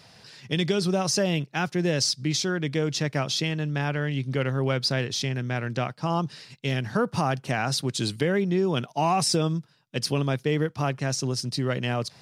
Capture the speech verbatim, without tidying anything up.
And it goes without saying, after this, be sure to go check out Shannon Mattern. You can go to her website at shannon mattern dot com, and her podcast, which is very new and awesome. It's one of my favorite podcasts to listen to right now. It's